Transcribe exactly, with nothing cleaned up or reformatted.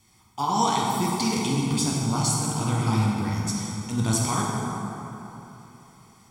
All at fifty to eighty percent less than other high-end brands. And the best part?